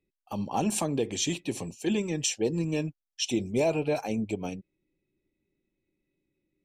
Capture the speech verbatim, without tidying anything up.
Am Anfang der Geschichte von Villingen-Schwenningen stehen mehrere Eingemeinden.